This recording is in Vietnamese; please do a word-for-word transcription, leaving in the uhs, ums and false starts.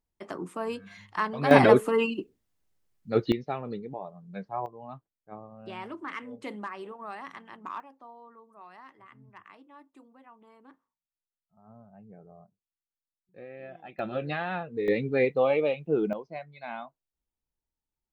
tự phi. Anh có, có thể là phi nấu chín xong là mình cứ bỏ đằng sau đúng không? Cho... Dạ lúc mà anh trình bày luôn rồi á, anh anh bỏ ra tô luôn rồi á là anh rải nó chung với rau nêm á. À, anh hiểu rồi. Thế yeah. Anh cảm ơn nhá, để anh về tối về anh thử nấu xem như nào.